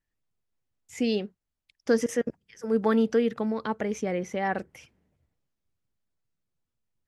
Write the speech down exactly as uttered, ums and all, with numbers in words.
Sí, entonces es, es muy bonito ir como a apreciar ese arte.